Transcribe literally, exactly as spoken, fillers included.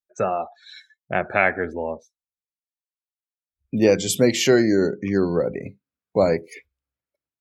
uh, that Packers loss. Yeah, just make sure you're you're ready. Like,